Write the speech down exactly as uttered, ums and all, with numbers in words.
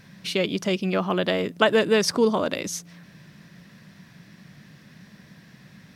appreciate you taking your holiday, like the, the school holidays.